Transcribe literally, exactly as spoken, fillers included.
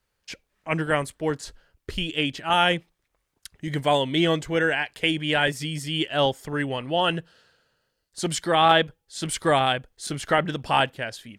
Underground Sports P H I. You can follow me on Twitter at K B I Z Z L three one one. Subscribe, subscribe, subscribe to the podcast feed.